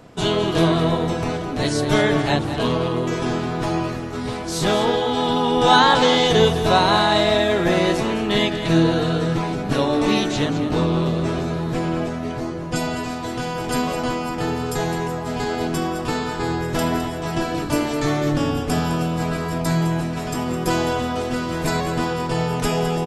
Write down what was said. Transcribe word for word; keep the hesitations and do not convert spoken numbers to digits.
Alone, this bird had flown. So I lit a fire, isn't it good, Norwegian wood?